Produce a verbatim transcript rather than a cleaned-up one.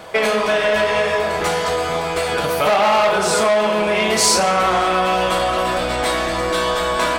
The Father's only Son.